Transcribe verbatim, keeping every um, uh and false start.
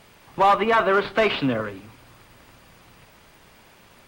while the other is stationary.